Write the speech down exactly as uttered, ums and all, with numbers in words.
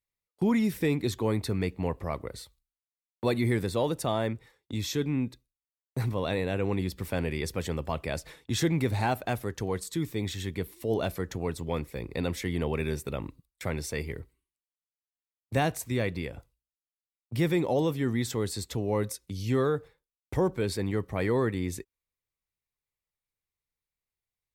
Who do you think is going to make more progress? Well, you hear this all the time. You shouldn't, well, and I don't want to use profanity, especially on the podcast. You shouldn't give half effort towards two things. You should give full effort towards one thing. And I'm sure you know what it is that I'm trying to say here. That's the idea. Giving all of your resources towards your purpose and your priorities